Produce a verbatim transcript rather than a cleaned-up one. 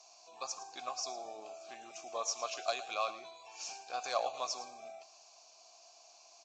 Was guckt ihr noch so für YouTuber? Zum Beispiel iBlali. Der hatte ja auch mal so ein